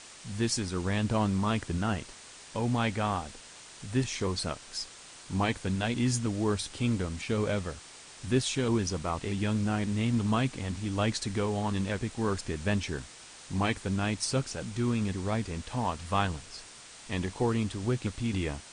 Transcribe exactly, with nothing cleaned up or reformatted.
This is a rant on Mike the Knight. Oh my god. This show sucks. Mike the Knight is the worst Kingdom show ever. This show is about a young knight named Mike and he likes to go on an epic worst adventure. Mike the Knight sucks at doing it right and taught violence. And according to Wikipedia,